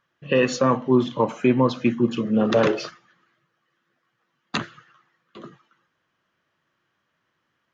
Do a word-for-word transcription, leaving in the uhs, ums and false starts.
Hair samples of famous people to analyze.